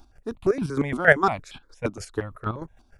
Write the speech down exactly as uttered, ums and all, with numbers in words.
"It pleases me very much," said the Scarecrow.